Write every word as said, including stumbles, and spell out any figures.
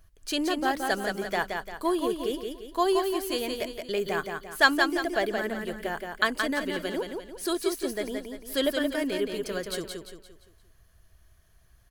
చిన్న బార్ సంబంధిత కోఏకే, కోఎఫిషియెంట్ లేదా సంబంధిత పరిమాణం యొక్క అంచనా విలువను సూచిస్తుందని సులభంగా నిరూపించవచ్చు.